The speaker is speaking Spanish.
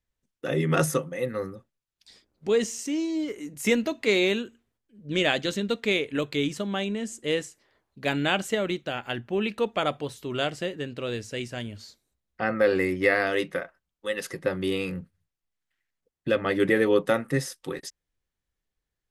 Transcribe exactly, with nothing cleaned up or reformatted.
Ahí más o menos, ¿no? Pues sí, siento que él, mira, yo siento que lo que hizo Maines es ganarse ahorita al público para postularse dentro de seis años. Ándale, ya ahorita. Bueno, es que también la mayoría de votantes, pues